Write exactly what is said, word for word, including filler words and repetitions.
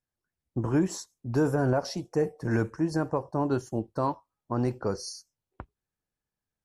Bruce devint l'architecte le plus important de son temps en Écosse.